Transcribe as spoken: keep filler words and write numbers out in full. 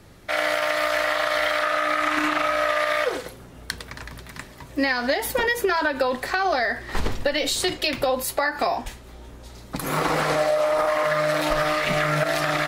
Now this one is not a gold color, but it should give gold sparkle.